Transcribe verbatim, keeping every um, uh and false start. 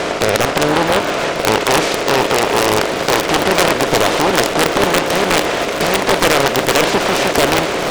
entre uno es el tiempo de recuperación. El cuerpo no tiene tiempo para recuperarse físicamente.